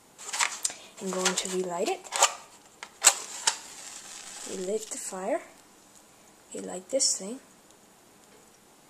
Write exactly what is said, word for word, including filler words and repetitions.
I'm going to relight it. You lit the fire. You light this thing.